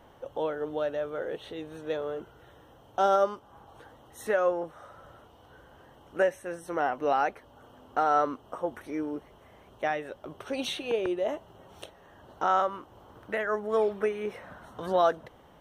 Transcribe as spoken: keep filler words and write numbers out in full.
or whatever she's doing. Um, so, this is my vlog. Um, hope you guys appreciate it. Um, there will be a vlog